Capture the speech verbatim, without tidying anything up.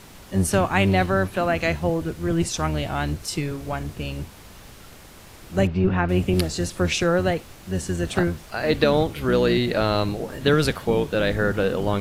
And so I never feel like I hold really strongly on to one thing. Like, do you have anything that's just for sure, like, this is a truth? I don't really. Um, there was a quote that I heard a, a long